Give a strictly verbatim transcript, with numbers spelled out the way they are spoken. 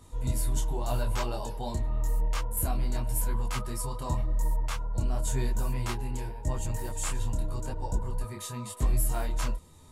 Nic w łóżku, ale wolę opon. Zamieniam te srebro, tutaj złoto. Ona czuje do mnie jedynie pociąg. Ja przyspieszam tylko te po obroty większe niż twój sidechain.